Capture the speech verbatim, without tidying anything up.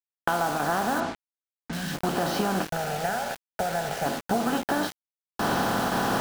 A la vegada, les votacions nominals poden ser públiques